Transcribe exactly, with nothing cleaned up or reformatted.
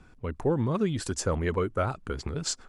My poor mother used to tell me about that business,